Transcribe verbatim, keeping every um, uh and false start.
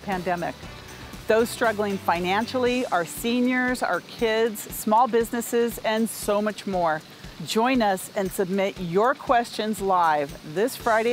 pandemic. Those struggling financially, our seniors, our kids, small businesses, and so much more. Join us and submit your questions live this Friday